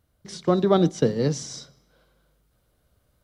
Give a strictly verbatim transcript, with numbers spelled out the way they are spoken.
twenty-one it says,